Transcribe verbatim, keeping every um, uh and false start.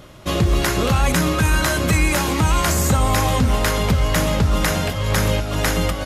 Like the melody of my song.